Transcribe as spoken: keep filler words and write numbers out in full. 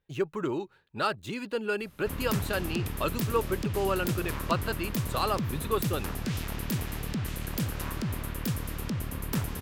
ఎప్పుడూ నా జీవితంలోని ప్రతి అంశాన్ని అదుపులో పెట్టుకోవాలనుకునే పద్ధతి చాలా విసుగొస్తోంది.